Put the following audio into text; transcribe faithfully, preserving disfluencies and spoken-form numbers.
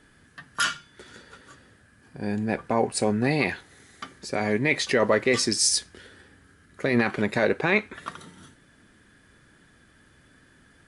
And that bolt's on there. So next job, I guess, is clean up in a coat of paint.